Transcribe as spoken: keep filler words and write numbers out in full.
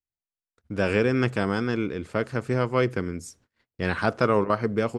ده غير ان كمان ال- الفاكهة فيها فيتامينز. يعني حتى لو الواحد بياخد